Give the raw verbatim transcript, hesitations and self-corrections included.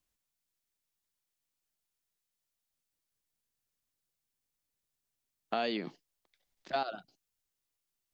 ايوه فعلا.